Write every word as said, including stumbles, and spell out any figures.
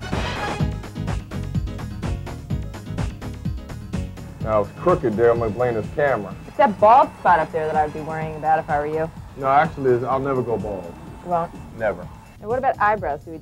Now, it's crooked there. I'm going to blame this camera. It's that bald spot up there that I would be worrying about if I were you. No, actually, I'll never go bald. You won't? Never. And what about eyebrows? Do we